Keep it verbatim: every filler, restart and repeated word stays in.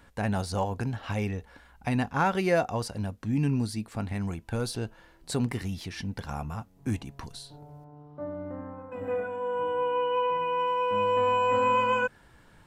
deiner Sorgen heil, eine Arie aus einer Bühnenmusik von Henry Purcell zum griechischen Drama Ödipus.